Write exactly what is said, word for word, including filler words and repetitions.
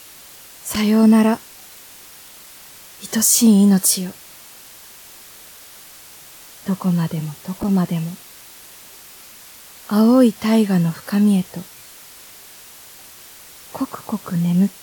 さようなら、愛しい命よ。どこまでもどこまでも、青い大河の深みへと、刻々眠って